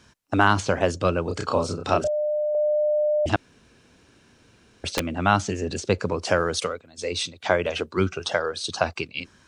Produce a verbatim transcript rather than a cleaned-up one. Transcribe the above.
Hamas or Hezbollah with the cause of the Palestinians. I mean, Hamas is a despicable terrorist organisation. It carried out a brutal terrorist attack in, in